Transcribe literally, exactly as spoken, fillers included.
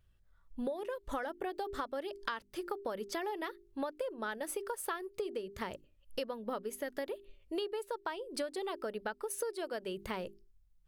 ମୋର ଫଳପ୍ରଦ ଭାବରେ ଆର୍ଥିକ ପରିଚାଳନା ମୋତେ ମାନସିକ ଶାନ୍ତି ଦେଇଥାଏ ଏବଂ ଭବିଷ୍ୟତରେ ନିବେଶ ପାଇଁ ଯୋଜନା କରିବାକୁ ସୁଯୋଗ ଦେଇଥାଏ।